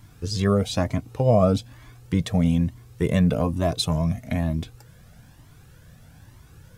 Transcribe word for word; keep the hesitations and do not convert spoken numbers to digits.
a zero second pause between the end of that song and